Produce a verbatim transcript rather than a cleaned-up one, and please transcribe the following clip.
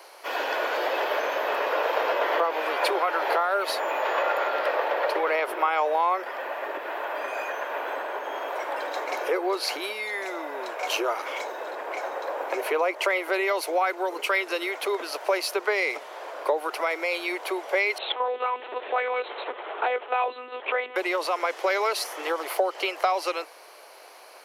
Probably two hundred cars, two and a half mile long. It was huge. And if you like train videos, Wide World of Trains on YouTube is the place to be. Go over to my main YouTube page, scroll down to the playlist. I have thousands of train videos on my playlist, nearly fourteen thousand